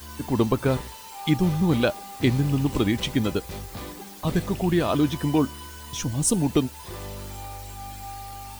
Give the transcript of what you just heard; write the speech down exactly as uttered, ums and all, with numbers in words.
കുടുംബക്കാർ ഇതൊന്നുമല്ല എന്നിൽ നിന്നും പ്രതീക്ഷിക്കുന്നത്. അതൊക്കെ കൂടി ആലോചിക്കുമ്പോൾ ശ്വാസം മുട്ടുന്നു.